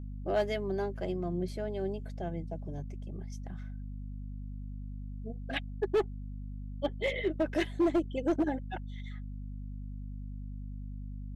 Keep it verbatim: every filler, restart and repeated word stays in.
わ、でもなんか今無性にお肉食べたくなってきました。わからないけど、なんか、